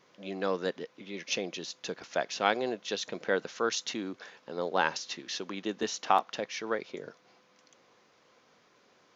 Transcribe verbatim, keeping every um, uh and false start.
you know that your changes took effect. So I'm going to just compare the first two and the last two. So we did this top texture right here.